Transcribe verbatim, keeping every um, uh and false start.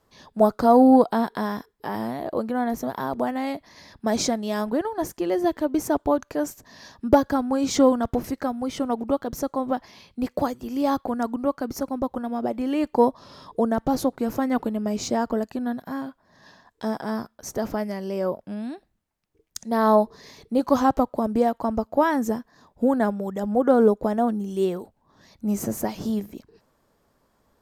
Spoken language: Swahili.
mwaka huu a a a wengine wanasema ah bwana maisha ni yangu. Yaani unasikiliza kabisa podcast mpaka mwisho, unapofika mwisho unagundua kabisa kwamba ni kwa ajili yako, unagundua kabisa kwamba kuna mabadiliko unapaswa kuyafanya kwenye maisha yako, lakini ah ah ah sitafanya leo. Mm? Now niko hapa kuambia kwamba kwanza huna muda, muda uliokuwa nao ni leo, ni sasa hivi.